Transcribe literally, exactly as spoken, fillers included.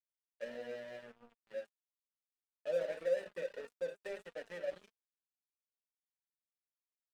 Eh, allora praticamente il sorteggio si faceva lì